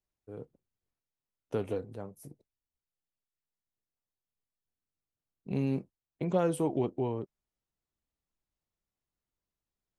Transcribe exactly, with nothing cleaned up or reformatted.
的的人这样子。嗯，应该是说我我